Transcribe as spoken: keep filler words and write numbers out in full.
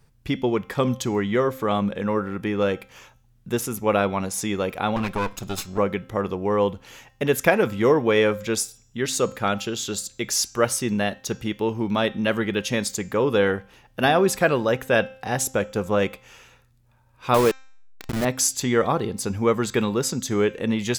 people would come to where you're from in order to be like, this is what I want to see. Like, I want to go up to this rugged part of the world. And it's kind of your way of just, your subconscious, just expressing that to people who might never get a chance to go there. And I always kind of like that aspect of like how it connects to your audience and whoever's going to listen to it. And you just